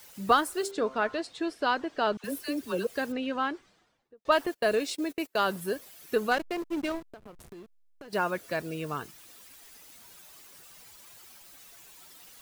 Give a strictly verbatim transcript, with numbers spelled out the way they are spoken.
बांसविस चौखाटस छु सादे कागजन सۭتۍ ؤلِتھ करنہٕ یِوان تہٕ پتہٕ ترٲشمٕتہِ کاغذٕ تہٕ ورقن ہٕنٛدیو صفو سۭتۍ سجاوٹ کرنہٕ یِوان۔